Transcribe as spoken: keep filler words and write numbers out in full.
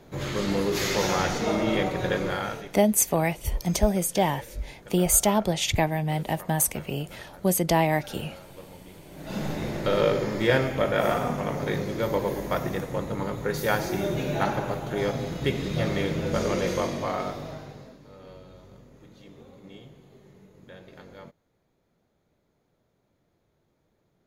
Thenceforth, until his death, the established government of Muscovy was a diarchy. Kemudian pada malam hari ini juga Bapak Bupati Jeneponto mengapresiasi langkah patriotik yang dilakukan oleh Bapak Puji ini dan dianggap